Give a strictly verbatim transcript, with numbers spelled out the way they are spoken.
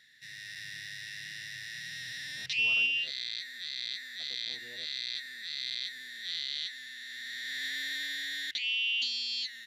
Suaranya berat atau penggeret.